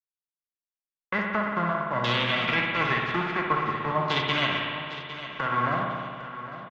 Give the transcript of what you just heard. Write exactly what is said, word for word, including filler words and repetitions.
Estas zonas paralelas al resto de sus ecosistemas originales. ¿Terminó?